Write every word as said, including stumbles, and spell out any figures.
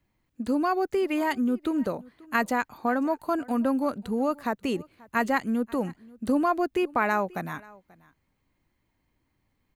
ᱫᱷᱩᱢᱟᱵᱚᱛᱤ ᱨᱮᱭᱟᱜ ᱧᱩᱛᱩᱢ ᱫᱚ ᱟᱡᱟᱜ ᱦᱚᱲᱢᱚ ᱠᱷᱚᱱ ᱚᱰᱳᱠᱚᱜ ᱫᱷᱩᱣᱟᱹ ᱠᱷᱟᱹᱛᱤᱨ ᱟᱡᱟᱜ ᱧᱩᱛᱩᱢ ᱫᱷᱩᱢᱟᱵᱚᱛᱤ ᱯᱟᱲᱟᱣ ᱟᱠᱟᱱᱟ ᱾